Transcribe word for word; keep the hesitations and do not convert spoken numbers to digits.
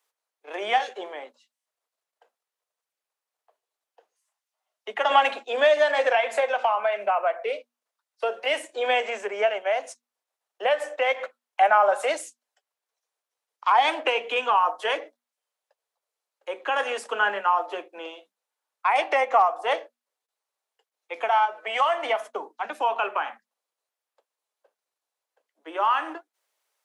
Real image. ఇక్కడ మనకి image అనేది రైట్ సైడ్ లో ఫామ్ అయింది కాబట్టి so this image is real image. Let's take analysis. I am taking object. ఎక్కడ తీసుకున్నాను నేను ఆబ్జెక్ట్ ని? ఐ టేక్ ఆబ్జెక్ట్ ఇక్కడ బియాండ్ ఎఫ్ టూ అంటే ఫోకల్ పాయింట్, బియాండ్